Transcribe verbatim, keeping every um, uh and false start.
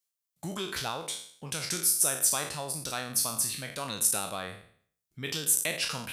Google Cloud unterstützt seit zweitausenddreiundzwanzig McDonald's dabei, mittels Edge Computing